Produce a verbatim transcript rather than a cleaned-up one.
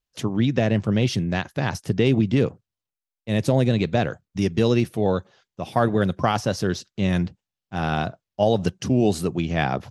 to read that information that fast. Today we do. And it's only going to get better. The ability for the hardware and the processors and uh, all of the tools that we have